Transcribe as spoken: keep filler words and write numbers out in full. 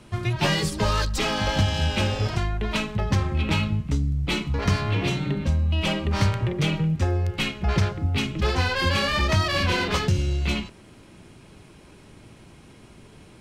There's water.